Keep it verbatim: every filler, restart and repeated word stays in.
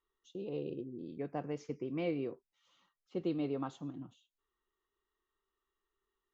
Sí, yo tardé siete y medio, siete y medio más o menos.